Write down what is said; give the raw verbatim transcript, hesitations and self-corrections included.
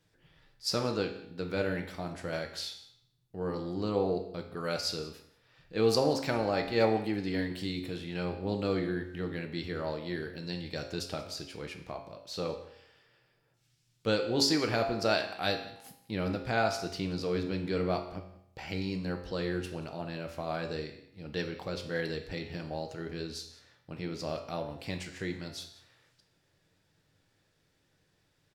Some of the, the veteran contracts were a little aggressive. It was almost kind of like, yeah, we'll give you the guarantee because, you know, we'll know you're you're going to be here all year. And then you got this type of situation pop up. So, but we'll see what happens. I, I you know, in the past, the team has always been good about paying their players when on N F I. They, you know, David Questenberry, they paid him all through his, when he was out on cancer treatments.